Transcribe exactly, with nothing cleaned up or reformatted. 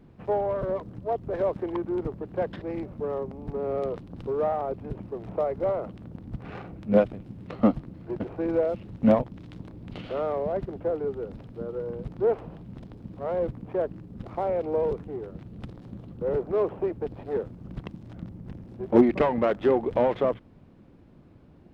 For what the hell can you do to protect me from uh, barrages from Saigon? Nothing. Did you see that? No. Now, I can tell you this, that uh, this, I've checked high and low here. There's no seepage here. Did oh, you you're talking about Joe Alsop's